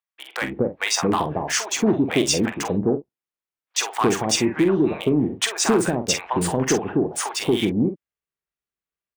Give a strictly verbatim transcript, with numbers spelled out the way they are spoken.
比对，没想到数据库没几分钟就发出尖锐的轰鸣，这下子警方坐不住了，促进一